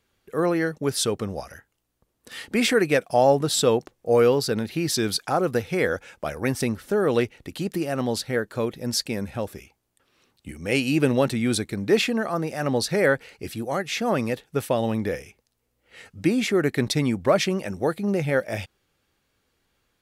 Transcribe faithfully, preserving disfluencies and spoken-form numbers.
earlier with soap and water. Be sure to get all the soap, oils, and adhesives out of the hair by rinsing thoroughly to keep the animal's hair coat and skin healthy. You may even want to use a conditioner on the animal's hair if you aren't showing it the following day. Be sure to continue brushing and working the hair ahead.